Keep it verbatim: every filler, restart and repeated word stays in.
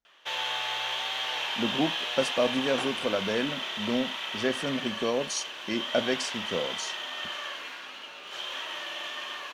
Le groupe passe par divers autres labels, dont Geffen Records et Avex Records.